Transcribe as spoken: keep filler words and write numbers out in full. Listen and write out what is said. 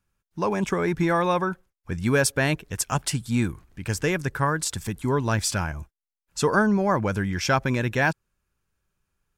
Low intro A P R lover? With U S Bank, it's up to you because they have the cards to fit your lifestyle. So earn more whether you're shopping at a gas